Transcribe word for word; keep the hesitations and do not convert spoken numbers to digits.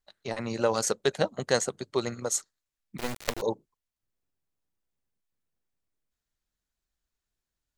يعني لو هثبتها ممكن اثبت بولينج مثلا بين او أو.